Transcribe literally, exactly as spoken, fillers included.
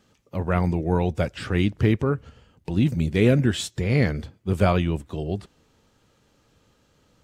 around the world that trade paper, believe me, they understand the value of gold.